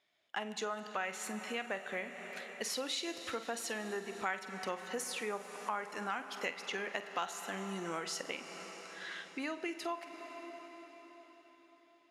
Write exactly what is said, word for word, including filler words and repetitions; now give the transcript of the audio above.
I'm joined by Cynthia Becker, Associate Professor in the Department of History of Art and Architecture at Boston University. We will be talking